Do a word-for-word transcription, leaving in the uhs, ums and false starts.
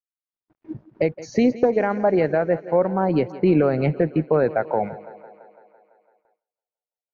Existe gran variedad de forma y estilo en este tipo de tacón.